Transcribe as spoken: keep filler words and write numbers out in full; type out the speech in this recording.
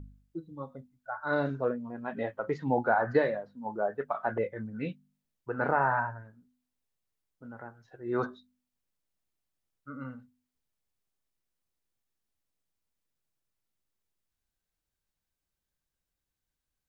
itu cuma pencitraan kalau yang lain-lain ya. Tapi semoga aja ya, semoga aja Pak K D M ini beneran, beneran serius. Mm-mm.